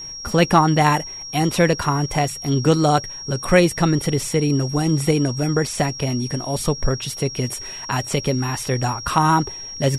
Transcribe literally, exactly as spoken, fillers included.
Click on that, enter the contest, and good luck. Lecrae's coming to the city no Wednesday, November second. You can also purchase tickets at Ticketmaster dot com. Let's